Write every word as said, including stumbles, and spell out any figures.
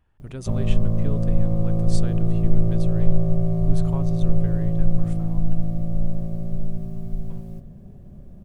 Their desolation appealed to him like the sight of human misery, whose causes are varied and profound.